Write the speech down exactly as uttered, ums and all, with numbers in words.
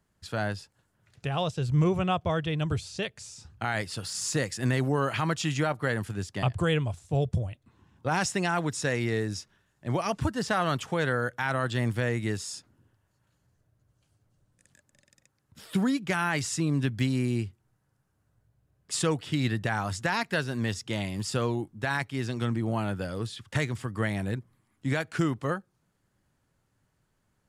Fast. Dallas is moving up, R J, number six. All right, so six. And they were, how much did you upgrade them for this game? Upgrade them a full point. Last thing I would say is, and I'll put this out on Twitter, at R J in Vegas. Three guys seem to be so key to Dallas. Dak doesn't miss games, so Dak isn't going to be one of those. Take him for granted. You got Cooper.